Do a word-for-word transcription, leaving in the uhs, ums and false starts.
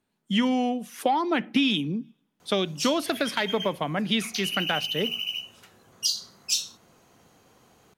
you form a team. So Joseph is hyper performant. He's, he's fantastic.